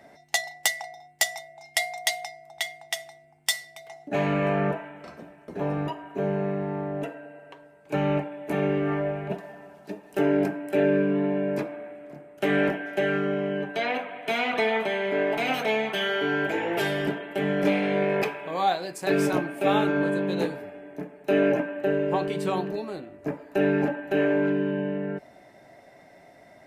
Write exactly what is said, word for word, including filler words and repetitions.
Let's have some fun with a bit of Honky Tonk Woman.